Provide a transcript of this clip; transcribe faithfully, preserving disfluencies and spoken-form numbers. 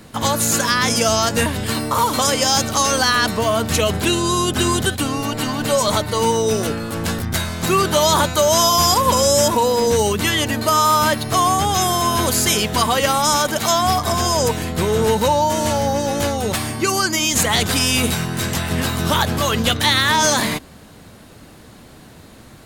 A szájad, a hajad, a lábad csak du-du-du-du-du-dudolható. Dudolható, gyönyörű vagy, ó, szép a hajad, ó, ó, ó, jól nézel ki, hadd mondjam el.